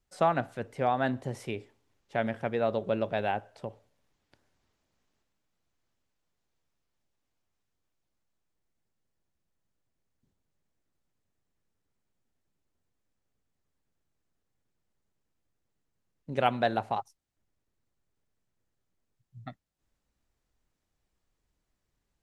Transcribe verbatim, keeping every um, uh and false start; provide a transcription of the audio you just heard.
persona effettivamente sì, cioè mi è capitato quello che hai detto. Gran bella fase.